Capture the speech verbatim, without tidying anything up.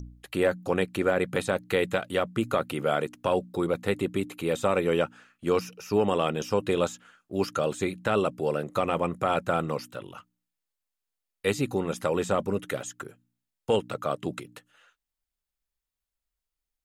Kiekkonekivääripesäkkeitä ja pikakiväärit paukkuivat heti pitkiä sarjoja, jos suomalainen sotilas uskalsi tällä puolen kanavan päätään nostella. Esikunnasta oli saapunut käsky. Polttakaa tukit.